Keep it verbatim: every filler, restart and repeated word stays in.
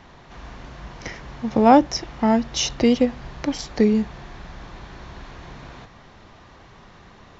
влад а четыре пустые